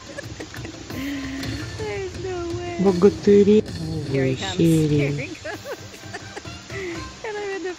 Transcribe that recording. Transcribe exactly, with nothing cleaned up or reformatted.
There's no way. Here he comes. Here he goes. Get him in the